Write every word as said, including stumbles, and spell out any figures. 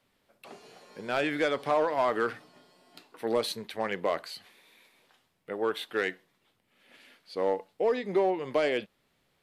And now you've got a power auger for less than twenty bucks. It works great. So, or you can go and buy a